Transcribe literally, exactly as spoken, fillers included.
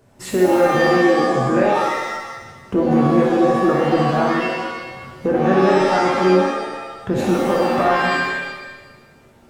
We were very blessed to be here in Srila Bhagavatam. We are very, very thankful to Srila Prabhupada